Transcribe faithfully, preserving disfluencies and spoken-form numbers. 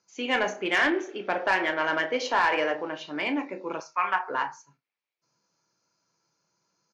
Siguen aspirants i pertanyen a la mateixa àrea de coneixement a què correspon la plaça.